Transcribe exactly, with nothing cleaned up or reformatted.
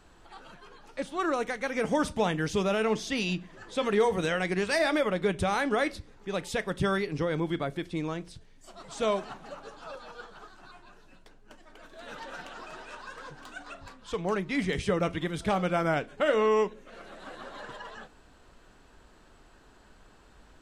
It's literally like I got to get horse blinders so that I don't see somebody over there and I can just, hey, I'm having a good time, right? Be like Secretariat, enjoy a movie by fifteen lengths. So, some morning D J showed up to give his comment on that. Hey-oh.